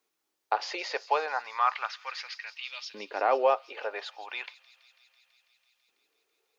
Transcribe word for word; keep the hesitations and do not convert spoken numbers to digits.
Así se pueden animar las fuerzas creativas en Nicaragua y redescubrir